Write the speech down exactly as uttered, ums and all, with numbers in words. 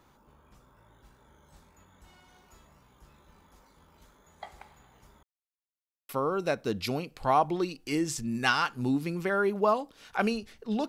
That the joint probably is not moving very well. I mean, look